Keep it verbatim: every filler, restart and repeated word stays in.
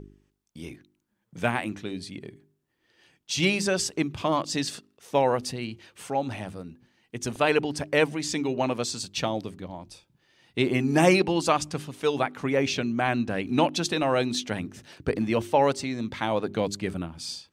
You. That includes you. Jesus imparts his authority from heaven. It's available to every single one of us as a child of God. It enables us to fulfill that creation mandate, not just in our own strength, but in the authority and power that God's given us.